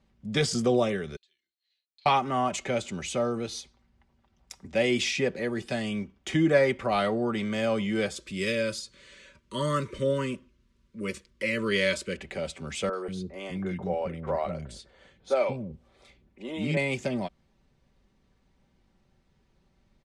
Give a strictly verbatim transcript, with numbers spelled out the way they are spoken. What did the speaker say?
this is the layer of the two. Top-notch customer service. They ship everything two-day priority mail, U S P S, on point with every aspect of customer service and good quality products. So, if you need anything like